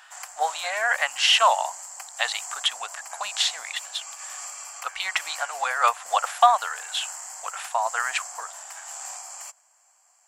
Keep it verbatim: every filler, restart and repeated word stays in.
Molière and Shaw, as he puts it with quaint seriousness, appear to be unaware of what a father is, what a father is worth.